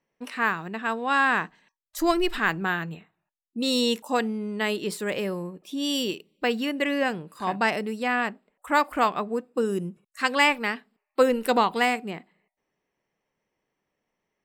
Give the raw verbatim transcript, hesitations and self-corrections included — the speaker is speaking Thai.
ข่าวนะคะว่าช่วงที่ผ่านมาเนี่ยมีคนในอิสราเอลที่ไปยื่นเรื่องขอใบอนุญาตครอบครองอาวุธปืนครั้งแรกนะปืนกระบอกแรกเนี่ย